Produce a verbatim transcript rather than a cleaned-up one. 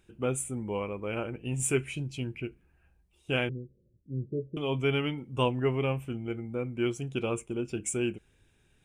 Bitmezsin bu arada yani Inception çünkü. Yani Inception o dönemin damga vuran filmlerinden diyorsun ki rastgele çekseydim.